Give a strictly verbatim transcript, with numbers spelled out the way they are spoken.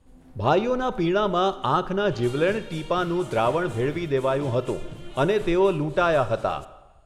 ભાઈઓના પીણામાં આંખના જીવલેણ ટીપાંનું દ્રાવણ ભેળવી દેવાયું હતું અને તેઓ લૂંટાયા હતા.